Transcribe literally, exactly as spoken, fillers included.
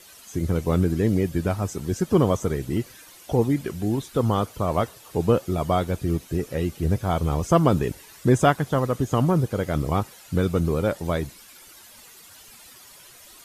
සිංහල ගුවන්විදුලියෙන් මේ දෙදහස් විසිතුන වසරේදී Covid booster මාත්‍රාවක් ඔබ ලබාගත යුත්තේ ඇයි කියන කාරණාව සම්බන්ධයෙන් මේ සාකච්ඡාවට අපි සම්බන්ධ කරගන්නවා මෙල්බන් නුවර වෛද්‍ය